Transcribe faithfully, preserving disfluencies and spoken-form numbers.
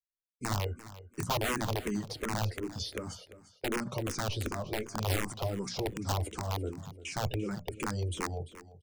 you know, if I really want to be experimental with this stuff, there weren't conversations about lengthening half time or shortening half time and shortening length of games or